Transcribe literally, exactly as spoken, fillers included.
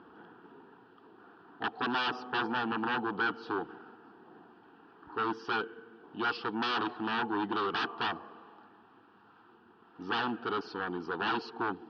Oko nas poznajemo mnogo decu koji se još od malih nogu igraju rata, zainteresovani za vojsku,